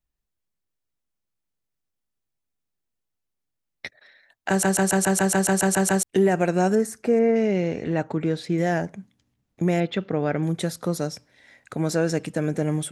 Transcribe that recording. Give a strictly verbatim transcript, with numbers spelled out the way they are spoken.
La verdad es que la curiosidad me ha hecho probar muchas cosas. Como sabes, aquí también tenemos